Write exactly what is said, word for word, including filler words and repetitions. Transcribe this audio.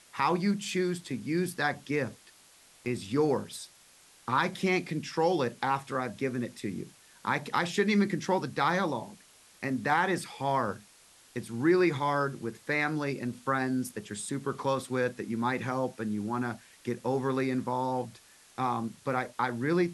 How you choose to use that gift is yours. I can't control it after I've given it to you. I, I shouldn't even control the dialogue. And that is hard. It's really hard with family and friends that you're super close with, that you might help and you want to get overly involved. Um, but I, I really